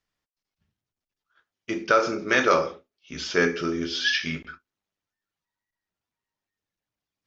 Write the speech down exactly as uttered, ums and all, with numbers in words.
"It doesn't matter," he said to his sheep.